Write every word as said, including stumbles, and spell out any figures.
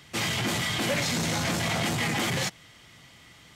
Thank you guys.